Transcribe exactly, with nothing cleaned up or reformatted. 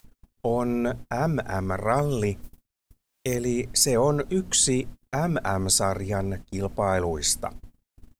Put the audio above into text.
on M M-ralli, eli se on yksi M M-sarjan kilpailuista.